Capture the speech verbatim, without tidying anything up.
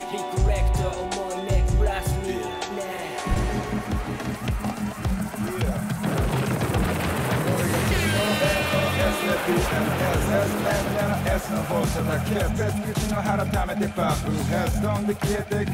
Corrector on my neck, blast me now. Sの放射だけ別口の腹溜めてパブヘス飛んで消えて